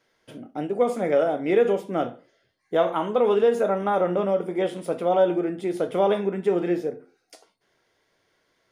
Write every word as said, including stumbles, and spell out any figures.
అందుకోసమే కదా మీరే చూస్తున్నారు, అందరూ వదిలేశారన్న రెండో నోటిఫికేషన్ సచివాలయాల గురించి, సచివాలయం గురించి వదిలేశారు.